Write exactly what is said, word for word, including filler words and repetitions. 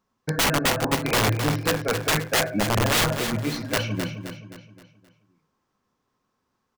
Una política lingüística perfecta y generalmente difícil de asumir.